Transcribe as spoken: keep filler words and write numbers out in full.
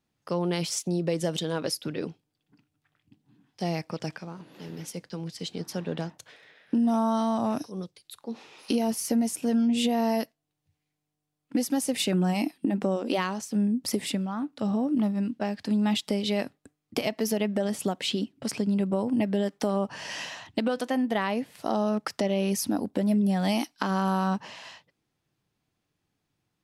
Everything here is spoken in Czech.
než s ní být zavřená ve studiu. To je jako taková, nevím, jestli k tomu chceš něco dodat. No, noticku. Já si myslím, že my jsme si všimli, nebo já jsem si všimla toho, nevím, jak to vnímáš ty, že ty epizody byly slabší poslední dobou, nebyly to, nebyl to ten drive, který jsme úplně měli a